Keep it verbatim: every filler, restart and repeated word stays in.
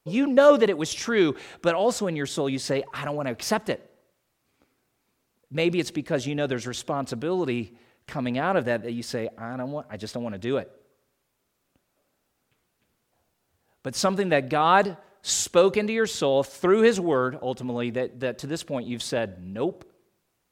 You know that it was true, but also in your soul you say, I don't want to accept it. Maybe it's because you know there's responsibility coming out of that that you say, I don't want, I just don't want to do it. But something that God spoke into your soul through His Word, ultimately, that, that to this point you've said, nope,